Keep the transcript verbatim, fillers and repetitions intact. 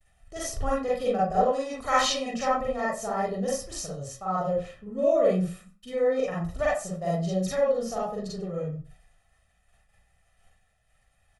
At this point there came a bellowing, crashing and tramping outside, and Miss Priscilla's father, roaring fury and threats of vengeance, hurled himself into the room.